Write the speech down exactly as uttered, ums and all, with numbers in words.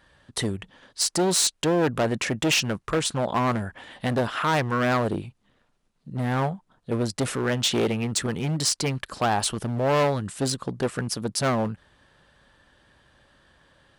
still stirred by the tradition of personal honor and a high morality. Now it was differentiating into an indistinct class with a moral and physical difference of its own.